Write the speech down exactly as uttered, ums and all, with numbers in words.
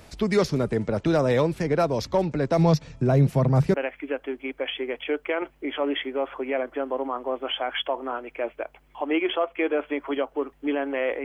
Estudios, una temperatura de once grados. Completamos la información. A fizetőképessége csökken, és az is igaz, hogy jelen pillanatban a román gazdaság stagnálni kezdett. Ha mégis azt kérdeznénk, hogy akkor mi lenne